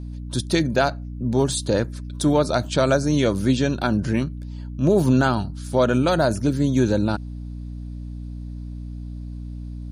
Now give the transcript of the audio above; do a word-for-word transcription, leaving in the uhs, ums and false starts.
to take that bold step towards actualizing your vision and dream? Move now, for the Lord has given you the land.